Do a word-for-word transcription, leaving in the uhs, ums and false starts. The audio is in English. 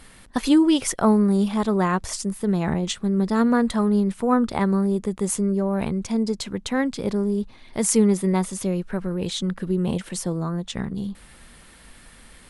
A few weeks only had elapsed since the marriage when Madame Montoni informed Emily that the Signor intended to return to Italy as soon as the necessary preparation could be made for so long a journey.